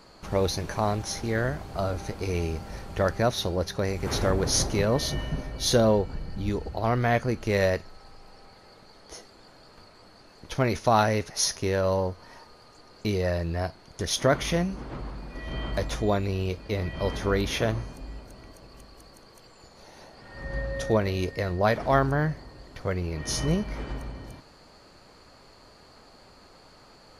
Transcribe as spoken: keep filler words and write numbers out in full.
pros and cons here of a Dark Elf. So let's go ahead and get started with skills. So you automatically get twenty-five skill in destruction, a twenty in alteration, twenty in light armor, twenty in sneak,